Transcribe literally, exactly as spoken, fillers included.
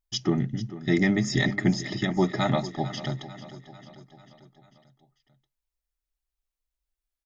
Stunden regelmäßig ein künstlicher Vulkanausbruch statt.